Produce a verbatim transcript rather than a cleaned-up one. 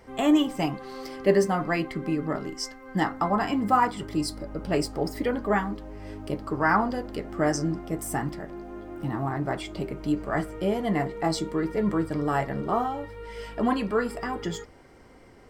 anything that is now ready to be released. Now, I want to invite you to please place both feet on the ground, get grounded, get present, get centered. And I want to invite you to take a deep breath in, and as you breathe in, breathe in light and love. And when you breathe out, just